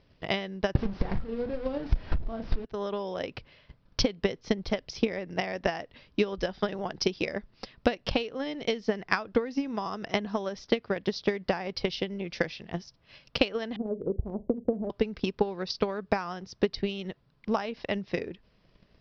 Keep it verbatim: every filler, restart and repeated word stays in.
and that's exactly what it was, plus with a little like tidbits and tips here and there that you'll definitely want to hear. But Caitlin is an outdoorsy mom and holistic registered dietitian nutritionist. Caitlin has a passion for helping people restore balance between life and food.